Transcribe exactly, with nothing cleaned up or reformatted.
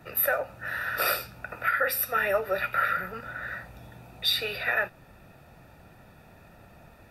And so her smile lit up her room. She had